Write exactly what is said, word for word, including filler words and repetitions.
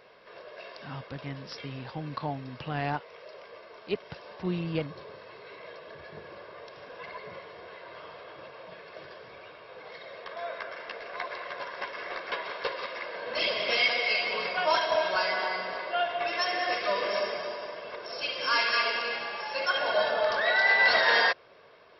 up against the Hong Kong player Ip Puyen.